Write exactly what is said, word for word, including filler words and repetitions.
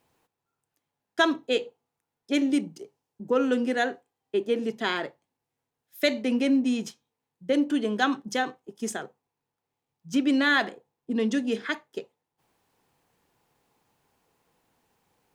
kam e ƴellidde gollongiral e ƴellitaare fedde ngendiiji dentuje ngam jam e kisal jibinaaɓe ina jogii hakke